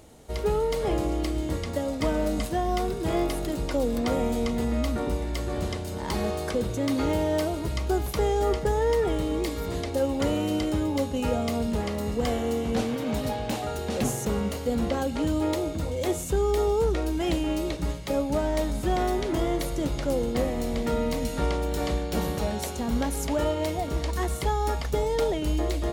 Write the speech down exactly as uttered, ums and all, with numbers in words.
The was a mystical wind. I couldn't help but feel believe that we will be on our way. There's something about you, it soothed me. There was a mystical wind. The first time I swear I saw clearly